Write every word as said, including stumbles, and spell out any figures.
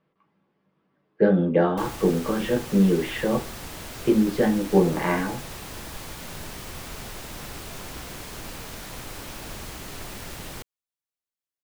Gần đó cũng có rất nhiều shop kinh doanh quần áo.